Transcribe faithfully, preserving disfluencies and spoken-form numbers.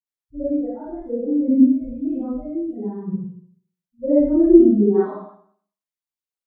तो इस दवा का सेवन करने से पहले डॉक्टर की सलाह लें। There is no need now.